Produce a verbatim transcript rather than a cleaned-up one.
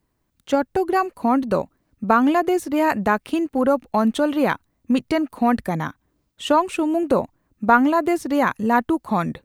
ᱪᱚᱴᱴᱚᱜᱨᱟᱢ ᱠᱷᱚᱸᱰ ᱫᱚ ᱵᱟᱝᱞᱟᱫᱮᱥ ᱨᱮᱭᱟᱜ ᱫᱟᱹᱠᱷᱤᱱᱼᱯᱩᱨᱩᱵ ᱚᱧᱪᱚᱞ ᱨᱮᱭᱟᱜ ᱢᱤᱫᱴᱟᱝ ᱠᱷᱚᱸᱰ ᱠᱟᱱᱟ ᱾ ᱥᱚᱝ ᱥᱩᱢᱩᱝ ᱫᱚ ᱵᱟᱝᱞᱟᱫᱮᱥ ᱨᱮᱭᱟᱜ ᱞᱟᱹᱴᱩ ᱠᱷᱚᱸᱰ ᱾